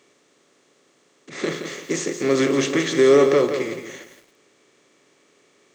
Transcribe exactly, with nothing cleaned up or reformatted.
Isso, mas os picos da Europa é o quê?